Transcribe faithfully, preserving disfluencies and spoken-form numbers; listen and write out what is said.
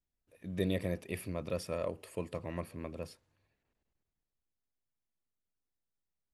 الدنيا كانت ايه في المدرسة او طفولتك عموما في المدرسة؟